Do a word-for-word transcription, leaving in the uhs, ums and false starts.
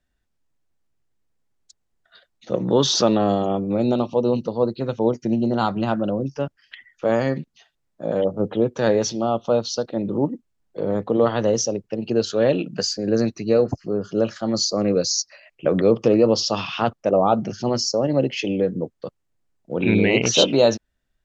طب بص، انا بما ان انا فاضي وانت فاضي كده، فقلت نيجي نلعب لعبه انا وانت. فاهم؟ آه فكرتها هي اسمها خمسة سكند رول. آه كل واحد هيسأل التاني كده سؤال، بس لازم تجاوب في خلال خمس ثواني بس. لو جاوبت الإجابة الصح حتى لو عدى الخمس ثواني مالكش إلا النقطة، واللي يكسب ماشي. يعزم.